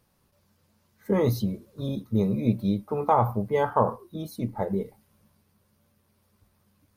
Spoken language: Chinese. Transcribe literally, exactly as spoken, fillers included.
顺序依领域及中大服编号依序排列。